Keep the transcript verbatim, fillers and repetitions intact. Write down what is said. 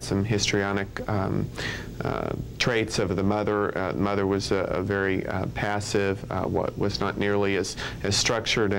Some histrionic um, uh, traits of the mother. Uh, mother was a, a very uh, passive, uh, what was not nearly as, as structured